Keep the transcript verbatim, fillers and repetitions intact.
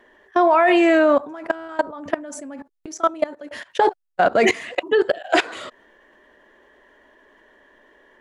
how are you? Oh my god, long time no see. I'm like, you saw me yet? Like, shut up. Like, just